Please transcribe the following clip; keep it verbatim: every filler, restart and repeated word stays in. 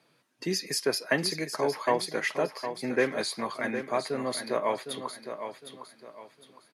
Dies ist das einzige Kaufhaus der Stadt, in dem es noch einen Paternosteraufzug gibt.